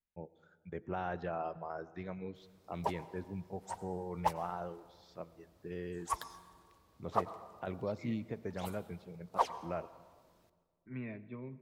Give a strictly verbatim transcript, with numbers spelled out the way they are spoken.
de playa, más, digamos, ambientes un poco nevados, ambientes, no sé, algo así que te llame la atención en particular. Mira, yo